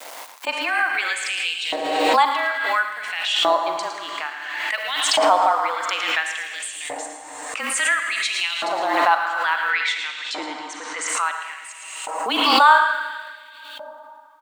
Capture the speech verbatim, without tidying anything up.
If you're a real estate agent, lender, or professional in Topeka that wants to help our real estate investor listeners, consider reaching out to learn about collaboration opportunities with this podcast. We'd love